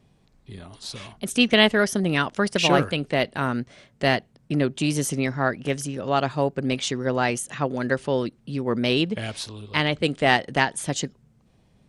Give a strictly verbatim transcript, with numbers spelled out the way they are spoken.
You know, so. And Steve, can I throw something out? First of sure. all, I think that um, that you know Jesus in your heart gives you a lot of hope and makes you realize how wonderful you were made. Absolutely. And I think that that's such a